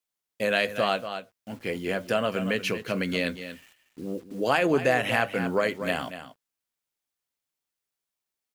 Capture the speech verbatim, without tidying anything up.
And I, and thought, I thought, okay, you have Donovan, Donovan Mitchell, Mitchell coming, coming in. in. Why would Why that would happen, happen right, right now? now?